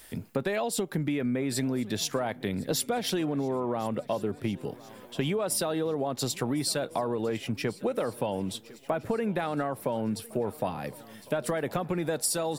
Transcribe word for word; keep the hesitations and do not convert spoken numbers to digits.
but they also can be amazingly distracting, especially when we're around other people. So U S Cellular wants us to reset our relationship with our phones by putting down our phones for five. That's right, a company that sells